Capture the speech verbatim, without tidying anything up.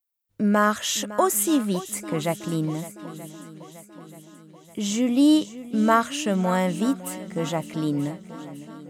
marche aussi vite que Jacqueline. Julie marche moins vite que Jacqueline.